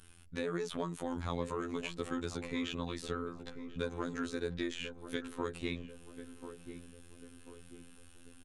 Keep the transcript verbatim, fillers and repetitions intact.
There is one form, however, in which the fruit is occasionally served, that renders it a dish fit for a king.